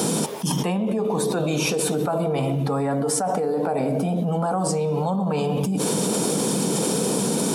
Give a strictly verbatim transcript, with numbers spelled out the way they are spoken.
Il tempio custodisce sul pavimento e addossati alle pareti numerosi monumenti